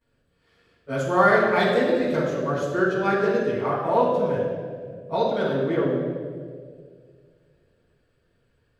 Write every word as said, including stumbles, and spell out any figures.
That's where our identity comes from, our spiritual identity, our ultimate. Ultimately, we are